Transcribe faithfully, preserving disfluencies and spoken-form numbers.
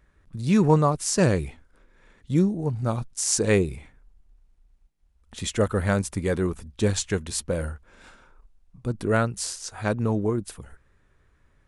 You will not say. You will not say. She struck her hands together with a gesture of despair, but Durrance had no words for her.